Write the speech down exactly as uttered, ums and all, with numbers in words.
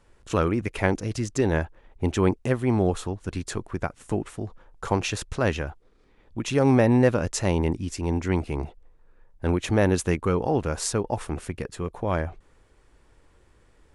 Slowly the Count ate his dinner, enjoying every morsel that he took with that thoughtful, conscious pleasure, which young men never attain in eating and drinking, and which men as they grow older so often forget to acquire.